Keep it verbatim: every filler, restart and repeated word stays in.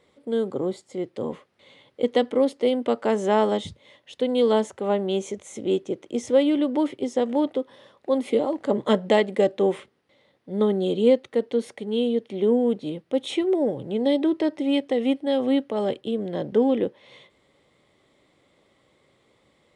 грусть цветов. Это просто им показалось, что неласково месяц светит, и свою любовь и заботу он фиалкам отдать готов. Но нередко тускнеют люди. Почему? Не найдут ответа, видно, выпало им на долю